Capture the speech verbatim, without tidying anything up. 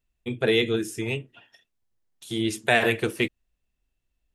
emprego, assim, que esperem que eu fique